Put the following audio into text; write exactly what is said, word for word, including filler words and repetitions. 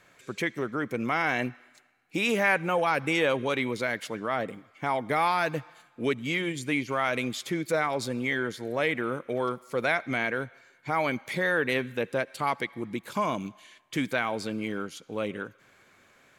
particular group in mind, he had no idea what he was actually writing, how God would use these writings two thousand years later, or for that matter, how imperative that that topic would become two thousand years later.